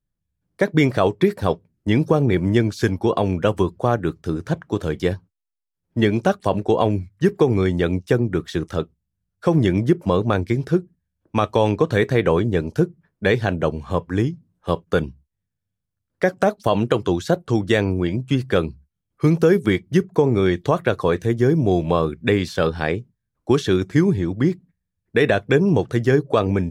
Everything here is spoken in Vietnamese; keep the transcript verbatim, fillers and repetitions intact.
Các biên khảo triết học, những quan niệm nhân sinh của ông đã vượt qua được thử thách của thời gian. Những tác phẩm của ông giúp con người nhận chân được sự thật, không những giúp mở mang kiến thức, mà còn có thể thay đổi nhận thức để hành động hợp lý, hợp tình. Các tác phẩm trong tủ sách Thu Giang Nguyễn Duy Cần hướng tới việc giúp con người thoát ra khỏi thế giới mù mờ đầy sợ hãi của sự thiếu hiểu biết để đạt đến một thế giới quang minh